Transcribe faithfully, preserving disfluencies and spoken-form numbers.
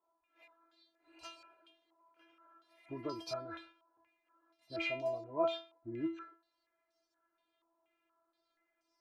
Burada bir tane yaşam alanı var. Büyük.